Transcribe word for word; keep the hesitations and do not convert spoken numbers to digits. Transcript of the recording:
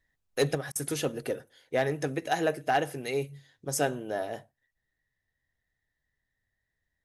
انت ما حسيتوش قبل كده؟ يعني انت في بيت اهلك انت عارف ان ايه مثلا.